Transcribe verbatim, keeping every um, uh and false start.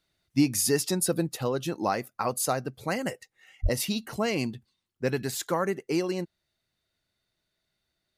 the existence of intelligent life outside the planet, as he claimed that a discarded alien